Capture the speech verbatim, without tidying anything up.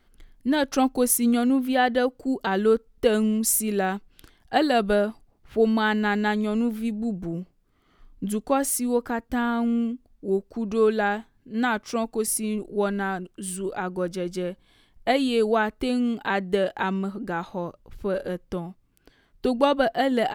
Ne trɔ̃kosi nyɔnuvi aɖe ku alo te ŋu si la, ele be ƒomea nana nyɔnuvi bubu. Dukɔ siwo katã ŋu wòku ɖo la na trɔ̃kosi wɔna zu agɔdzedze eye woate ŋu ade amegaxɔ ƒe etɔ̃. Togbɔ be ele